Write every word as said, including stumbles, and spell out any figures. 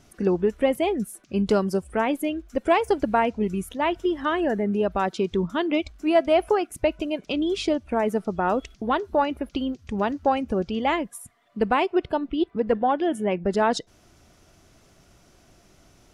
Global presence. In terms of pricing, the price of the bike will be slightly higher than the Apache two hundred. We are therefore expecting an initial price of about one point one five to one point three zero lakhs. The bike would compete with the models like Bajaj